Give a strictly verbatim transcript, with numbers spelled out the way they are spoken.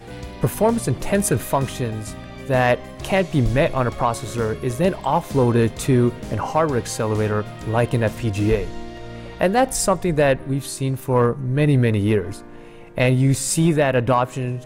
Performance-intensive functions that can't be met on a processor is then offloaded to a hardware accelerator like an F P G A. And that's something that we've seen for many, many years. And you see that adoption